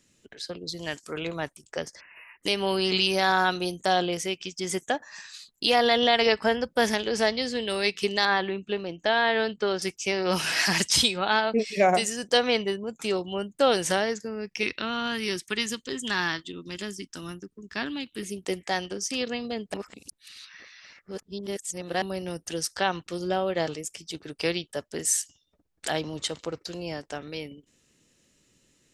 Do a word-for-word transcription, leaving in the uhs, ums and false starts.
solucionar problemáticas de movilidad, ambientales, X, Y, Z. Y a la larga, cuando pasan los años, uno ve que nada lo implementaron, todo se quedó archivado. Ya. Entonces eso también desmotiva un montón, ¿sabes? Como que, oh Dios, por eso pues nada, yo me la estoy tomando con calma y pues intentando sí reinventar y sembrarme en otros campos laborales que yo creo que ahorita pues hay mucha oportunidad también.